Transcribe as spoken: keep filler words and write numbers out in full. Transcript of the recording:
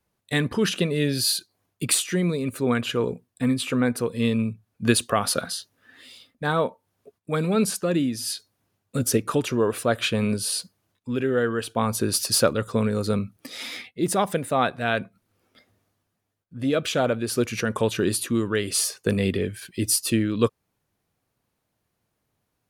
And Pushkin is extremely influential and instrumental in this process. Now, when one studies, let's say, cultural reflections, literary responses to settler colonialism, it's often thought that the upshot of this literature and culture is to erase the native. It's to look